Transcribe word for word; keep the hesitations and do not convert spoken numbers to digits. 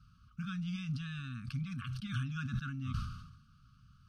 그러니까 이게 이제 굉장히 낮게 관리가 됐다는 얘기.